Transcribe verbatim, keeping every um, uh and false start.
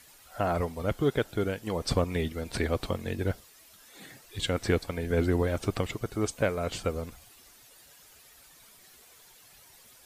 háromban Apple kettőre, nyolcvannégyben cé hatvannégyre. És a cé hatvannégy verzióban játszottam sokat, ez a Stellar hét.